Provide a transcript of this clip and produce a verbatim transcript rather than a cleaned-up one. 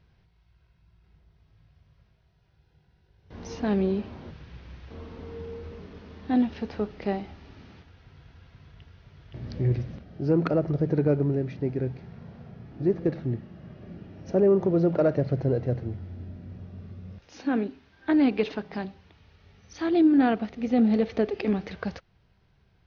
سامي أنا فتوكاي يريد زم قالات نخيت رقاق من مش نيجرك زيت كدفني سالي منكو بزم قالات يا فتن أتياتني سامي أنا يقر فكان سالي من أربعة جزء مهلفتك إما تركته